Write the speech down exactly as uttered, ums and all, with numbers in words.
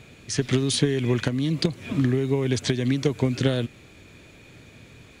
Se produce el volcamiento, luego el estrellamiento contra el